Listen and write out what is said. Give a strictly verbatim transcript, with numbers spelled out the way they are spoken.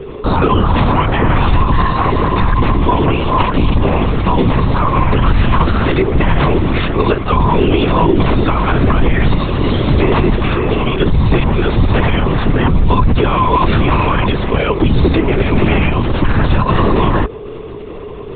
Let the homie hoes side right here. Need a sickness sound. Man, fuck y'all. You might as well be singing it now.